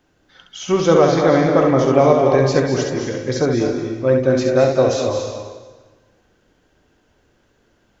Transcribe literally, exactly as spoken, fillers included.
S'usa bàsicament per mesurar la potència acústica, és a dir, la intensitat del so.